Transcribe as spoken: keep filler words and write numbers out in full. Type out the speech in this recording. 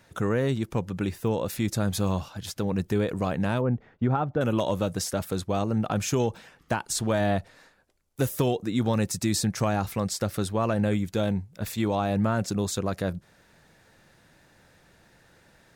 career, you've probably thought a few times, oh, I just don't want to do it right now. And you have done a lot of other stuff as well. And I'm sure that's where the thought that you wanted to do some triathlon stuff as well. I know you've done a few Ironmans and also like a